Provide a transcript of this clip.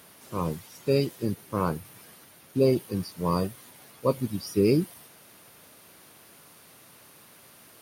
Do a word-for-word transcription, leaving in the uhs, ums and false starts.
Fine, stay and fry, play and swine. What did you say?